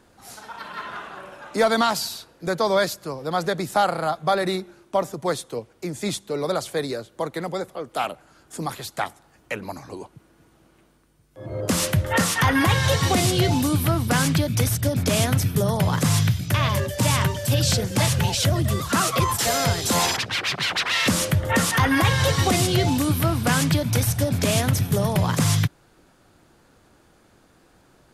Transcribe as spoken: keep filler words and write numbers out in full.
Y además de todo esto, además de pizarra, Valéry, por supuesto, insisto en lo de las ferias, porque no puede faltar su majestad, el monólogo. I like it when you move around your disco dance floor. Adaptation, let me show you how it's done. I like it when you move around your disco dance floor.